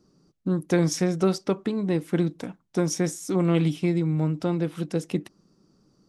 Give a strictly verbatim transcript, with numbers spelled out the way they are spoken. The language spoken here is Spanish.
Entonces, dos toppings de fruta. Entonces, uno elige de un montón de frutas que tiene.